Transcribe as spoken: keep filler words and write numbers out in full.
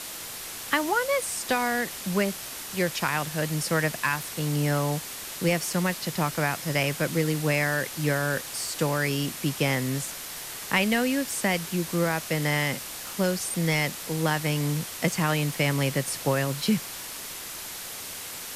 I want to start with your childhood and sort of asking you, we have so much to talk about today, but really where your story begins. I know you've said you grew up in a close-knit, loving Italian family that spoiled you.